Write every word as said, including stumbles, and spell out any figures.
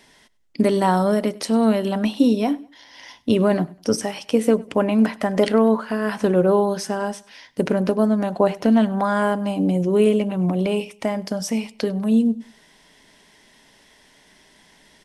Del lado derecho es la mejilla. Y bueno, tú sabes que se ponen bastante rojas, dolorosas. De pronto cuando me acuesto en la almohada me, me duele, me molesta. Entonces estoy muy